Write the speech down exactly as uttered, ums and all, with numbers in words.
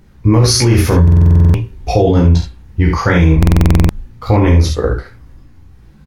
mostly from Poland, Ukraine, Königsberg.